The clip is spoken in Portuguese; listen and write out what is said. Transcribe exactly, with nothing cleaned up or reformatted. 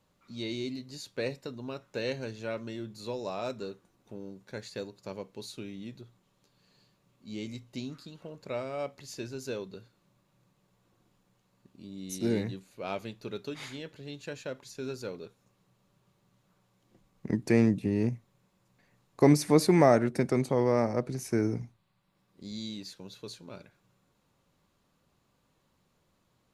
E aí ele desperta numa terra já meio desolada, com um castelo que estava possuído. E ele tem que encontrar a Princesa Zelda. E Sim. ele, a aventura todinha é pra gente achar a Princesa Zelda. Entendi. Como se fosse o Mario tentando salvar a princesa. Isso, como se fosse o Mario.